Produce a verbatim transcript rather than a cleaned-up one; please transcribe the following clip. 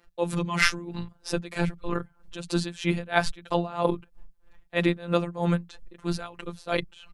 "Of the mushroom," said the caterpillar, just as if she had asked it aloud, and in another moment it was out of sight.